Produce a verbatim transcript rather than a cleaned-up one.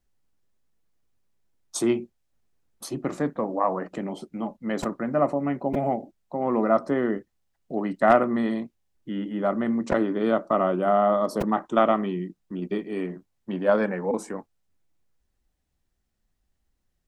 Sí, sí, perfecto. Wow, es que no, no, me sorprende la forma en cómo, cómo lograste ubicarme y, y darme muchas ideas para ya hacer más clara mi, mi, ide- eh, mi idea de negocio.